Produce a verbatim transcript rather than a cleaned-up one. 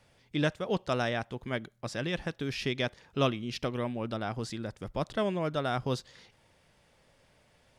illetve ott találjátok meg az elérhetőséget Lali Instagram oldalához, illetve Patreon oldalához,